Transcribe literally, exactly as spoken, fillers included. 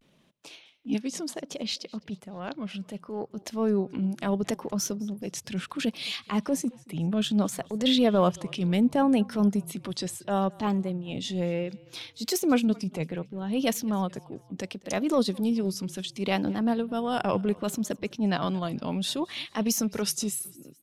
Ja by som sa ťa ešte opýtala, možno takú tvoju, mm, alebo takú osobnú vec trošku, že ako si ty možno sa udržiavala v takej mentálnej kondícii počas uh, pandémie, že, že čo si možno ty tak robila? Hej, ja som mala takú, také pravidlo, že v nedeľu som sa vždy ráno namaľovala a obliekla som sa pekne na online omšu, aby som proste s-